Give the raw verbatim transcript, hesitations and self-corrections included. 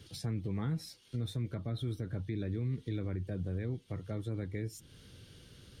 Sant Tomàs, no som capaços de capir la llum i la veritat de Déu per causa d'aquest